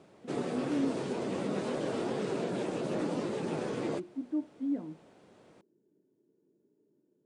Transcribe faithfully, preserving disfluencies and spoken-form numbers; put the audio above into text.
Le couteau pliant.